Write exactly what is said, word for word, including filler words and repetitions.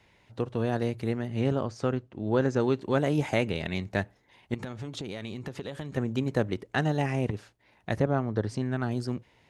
التورته وهي عليها كريمه، هي لا اثرت ولا زودت ولا اي حاجه. يعني انت انت ما فهمتش. يعني انت في الاخر انت مديني تابلت، انا لا عارف اتابع المدرسين اللي انا عايزهم،